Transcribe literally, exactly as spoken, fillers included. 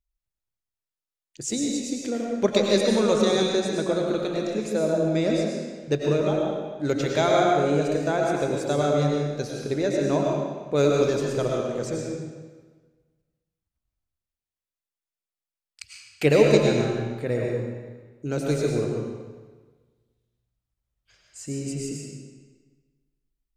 Sí, sí, sí, claro. Porque es como lo hacían antes, me acuerdo, creo que Netflix te daba un mes de prueba, lo checabas, veías qué tal, si te gustaba bien, te suscribías, si no, pues podías descargar la aplicación. Creo que ya no, creo. No estoy seguro. Sí, sí, sí.